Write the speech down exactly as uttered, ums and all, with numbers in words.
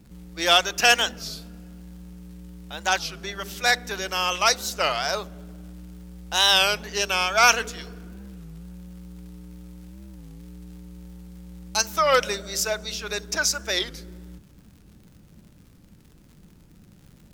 We are the tenants. And that should be reflected in our lifestyle and in our attitude. And thirdly, we said we should anticipate